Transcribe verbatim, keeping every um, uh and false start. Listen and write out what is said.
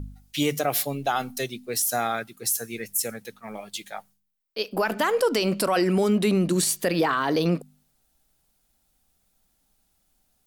pietra fondante di questa, di questa direzione tecnologica. E guardando dentro al mondo industriale, in